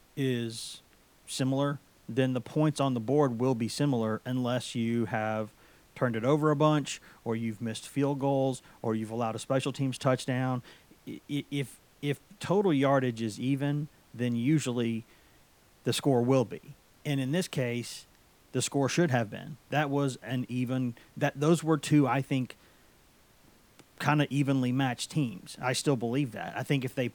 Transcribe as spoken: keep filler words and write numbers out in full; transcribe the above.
is similar, then the points on the board will be similar unless you have turned it over a bunch, or you've missed field goals, or you've allowed a special teams touchdown. If if total yardage is even, then usually the score will be. And in this case, the score should have been. That was an even that those were two, I think, kind of evenly matched teams. I still believe that. I think if they